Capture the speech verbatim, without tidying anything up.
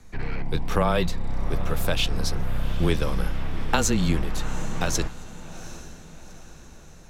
With pride, with professionalism, with honor. As a unit, as a